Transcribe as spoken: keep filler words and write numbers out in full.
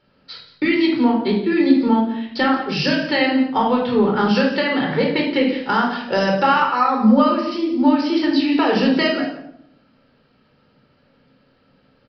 uniquement et uniquement qu'un je t'aime en retour, un je t'aime répété, hein, euh, pas un moi aussi, moi aussi ça ne suffit pas, je t'aime